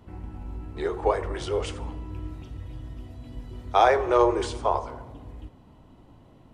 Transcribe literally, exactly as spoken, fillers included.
You're quite resourceful. I am known as Father.